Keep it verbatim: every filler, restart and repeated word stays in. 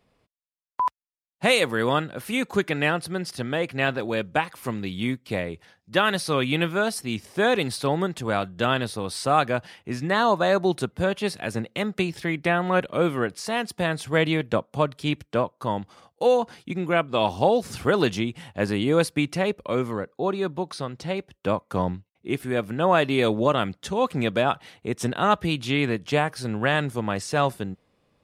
Hey everyone, a few quick announcements to make now that we're back from the U K. Dinosaur Universe, the third installment to our Dinosaur Saga, is now available to purchase as an M P three download over at sans pants radio dot podkeep dot com, or you can grab the whole trilogy as a U S B tape over at audiobooks on tape dot com. If you have no idea what I'm talking about, it's an R P G that Jackson ran for myself and